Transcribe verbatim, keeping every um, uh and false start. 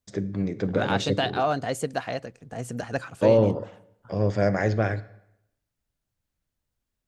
تبني تبدا عشان انت نفسك و... اه انت عايز تبدا حياتك، انت عايز تبدا حياتك حرفيا يعني. اه اه فاهم، عايز بقى